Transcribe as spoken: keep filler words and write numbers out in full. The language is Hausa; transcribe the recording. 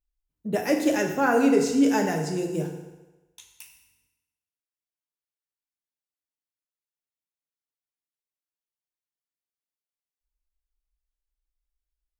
da ake alfahari da shi a Najeriya.